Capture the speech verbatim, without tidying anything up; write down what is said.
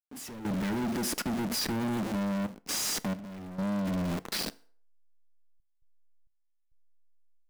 spezielle Barrel-Distribution und